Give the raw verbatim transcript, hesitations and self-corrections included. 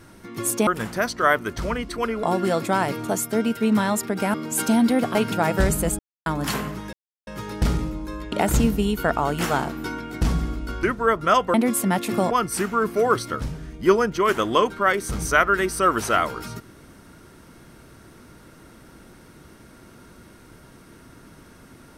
Standard and test drive the twenty twenty-one all-wheel drive plus thirty-three miles per gallon standard I T driver assist technology. S U V for all you love. Subaru of Melbourne standard symmetrical one Subaru Forester. You'll enjoy the low price and Saturday service hours.